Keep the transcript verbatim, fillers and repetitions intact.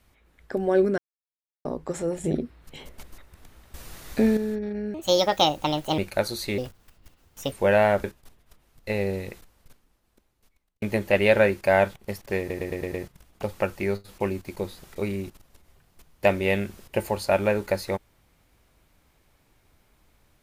como alguna o cosas así. Mm, sí, yo creo que también en mi caso si, si fuera eh, intentaría erradicar este los partidos políticos y también reforzar la educación